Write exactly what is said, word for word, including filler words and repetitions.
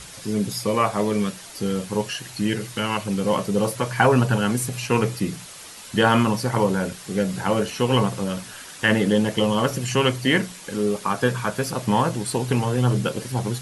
التزم بالصلاة، حاول ما تخرجش كتير، فاهم، عشان ده وقت دراستك. حاول ما تنغمسش في الشغل كتير، دي أهم نصيحة بقولها لك بجد. حاول الشغل ما ت- يعني لأنك لو انغمست في الشغل كتير ال- هت- هتسقط مواد، وسقوط المواد هنا بتد- بتدفع فلوس